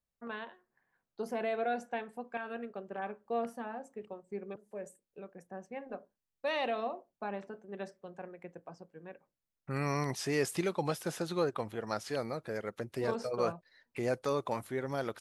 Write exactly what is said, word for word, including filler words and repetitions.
forma, tu cerebro está enfocado en encontrar cosas que confirmen pues lo que estás viendo. Pero para esto tendrías que contarme qué te pasó primero. Mm, sí, estilo como este sesgo de confirmación, ¿no? Que de repente ya todo, Justo. que ya todo confirma lo que